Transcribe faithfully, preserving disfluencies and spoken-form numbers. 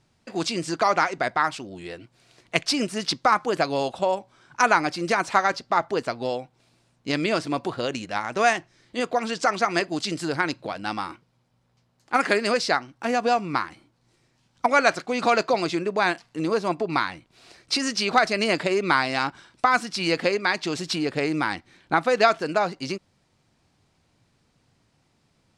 每股净值高达一百八十五元，哎，净值一百八十五块，啊，人啊金价差个一百八十五，也没有什么不合理的啊，对不对？因为光是账上每股净值，看你管了嘛。啊，那可能你会想，啊，要不要买？啊，我六十几块的讲的时候，你不然你为什么不买？七十几块钱你也可以买呀、啊，八十几也可以买，九十几也可以买，那非得要等到已经